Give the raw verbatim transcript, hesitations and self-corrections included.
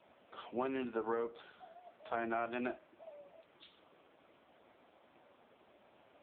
went into the rope, tie a knot in it.